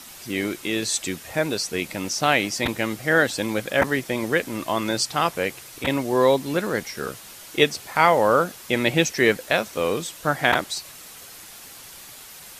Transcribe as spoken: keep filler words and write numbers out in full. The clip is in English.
Matthew is stupendously concise in comparison with everything written on this topic in world literature. Its power in the history of ethos, perhaps,